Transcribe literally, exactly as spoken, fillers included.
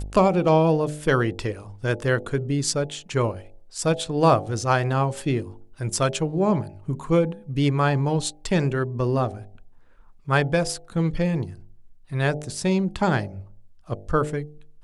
thought it all a fairy tale, that there could be such joy, such love as I now feel, and such a woman who could be my most tender beloved, my best companion, and at the same time a perfect